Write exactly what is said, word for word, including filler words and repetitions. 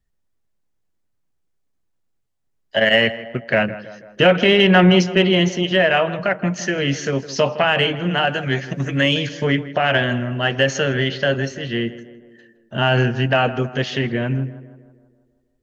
É complicado. Pior que na minha experiência em geral nunca aconteceu isso. Eu só parei do nada mesmo, nem fui parando, mas dessa vez tá desse jeito. A vida adulta chegando.